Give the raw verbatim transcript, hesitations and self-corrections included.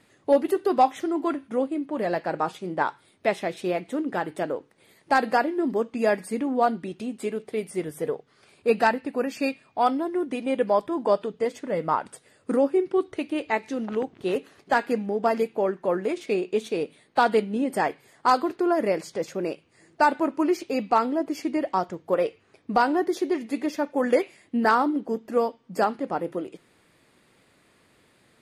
অভিযুক্ত বক্সনগর রহিমপুর এলাকার বাসিন্দা, পেশায় সে একজন গাড়ি চালক। তার গাড়ির নম্বর টিআর জিরো ওয়ান বিটি জিরো থ্রি জিরো জিরো। এই গাড়িতে করে সে অন্যান্য দিনের মতো গত তেসরাই মার্চ রহিমপুর থেকে একজন লোককে তাকে মোবাইলে কল করলে সে এসে তাদের নিয়ে যায় আগরতলা রেল স্টেশনে। তারপর পুলিশ এই বাংলাদেশিদের আটক করে। বাংলাদেশিদের জিজ্ঞাসা করলে নাম গোত্র জানতে পারে পুলিশ।